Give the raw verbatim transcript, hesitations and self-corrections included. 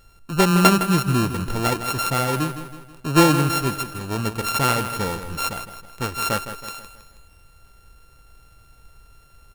The ninetieth move in polite society, William Shakespeare will make a sideshow of himself for his